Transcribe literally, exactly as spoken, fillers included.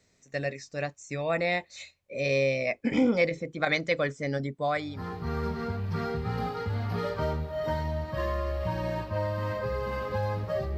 della ristorazione e- ed effettivamente col senno di poi.